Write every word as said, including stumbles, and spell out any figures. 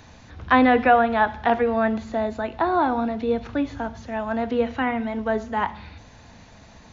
I know growing up, everyone says like, oh, I want to be a police officer, I want to be a fireman, was that